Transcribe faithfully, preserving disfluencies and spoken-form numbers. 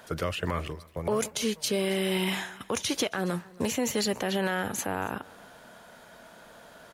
za ďalšie manželstvo. Ne? Určite, určite áno. Myslím si, že tá žena sa